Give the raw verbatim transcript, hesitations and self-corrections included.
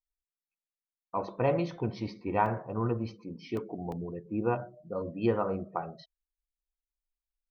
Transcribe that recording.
Els premis consistiran en una distinció commemorativa del Dia de la Infància.